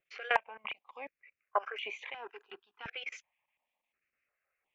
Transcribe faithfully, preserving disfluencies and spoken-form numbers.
seul album du groupe enregistré avec le guitariste.